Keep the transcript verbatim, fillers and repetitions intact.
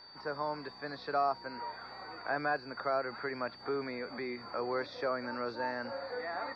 To home to finish it off, and I imagine the crowd would pretty much boo me. It would be a worse showing than Roseanne. Yeah.